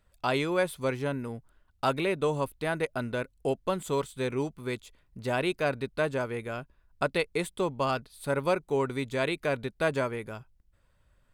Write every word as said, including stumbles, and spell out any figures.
IOS version ਨੂੰ ਅਗਲੇ ਦੋ ਹਫ਼ਤਿਆਂ ਦੇ ਅੰਦਰ ਓਪਨ ਸੋਰਸ ਦੇ ਰੂਪ ਵਿੱਚ ਜਾਰੀ ਕਰ ਦਿੱਤਾ ਜਾਵੇਗਾ ਅਤੇ ਇਸ ਤੋਂ ਬਾਅਦ ਸਰਵਰ ਕੋਡ ਵੀ ਜਾਰੀ ਕਰ ਦਿੱਤਾ ਜਾਵੇਗਾ।